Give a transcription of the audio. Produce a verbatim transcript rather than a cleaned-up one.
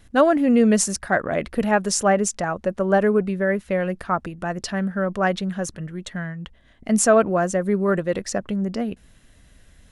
No one who knew Missus Cartwright could have the slightest doubt that the letter would be very fairly copied by the time her obliging husband returned, and so it was, every word of it excepting the date.